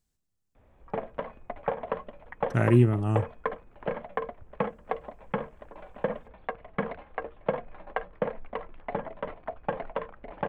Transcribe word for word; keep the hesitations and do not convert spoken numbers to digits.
تقريبا اه.